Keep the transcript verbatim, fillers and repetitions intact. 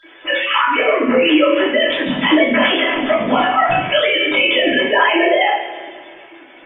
Your radio possesses the guidance from one of our affiliate stations, Diamond F.